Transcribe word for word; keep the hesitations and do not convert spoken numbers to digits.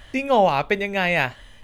จริงเหรอวะเป็นยังไงอ่ะ